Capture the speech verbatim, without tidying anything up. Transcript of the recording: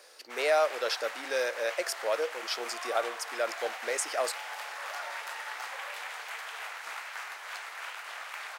mehr oder stabile äh, Exporte und schon sieht die Handelsbilanz bombenmäßig aus.